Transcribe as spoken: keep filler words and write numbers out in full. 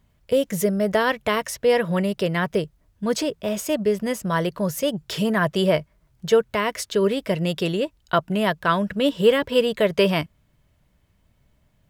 एक ज़िम्मेदार टैक्सपेयर होने के नाते, मुझे ऐसे बिज़नेस मालिकों से घिन आती है जो टैक्स चोरी करने के लिए अपने अकाउंट में हेरा फेरी करते हैं।